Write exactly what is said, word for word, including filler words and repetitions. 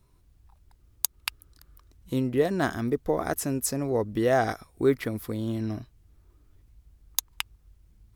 Ndua na mbepɔ atsentsen wɔ bea a woetwa mfonyin no.